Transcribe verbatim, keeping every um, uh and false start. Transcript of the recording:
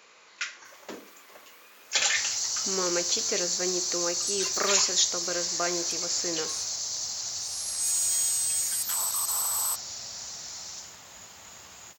Мама читера звонит тумаки и просят, чтобы разбанить его сына.